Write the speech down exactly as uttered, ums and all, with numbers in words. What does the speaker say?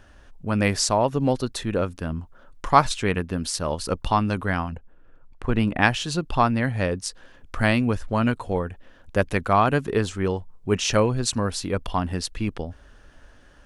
when they saw the multitude of them, prostrated themselves upon the ground, putting ashes upon their heads, praying with one accord, that the God of Israel would show his mercy upon his people.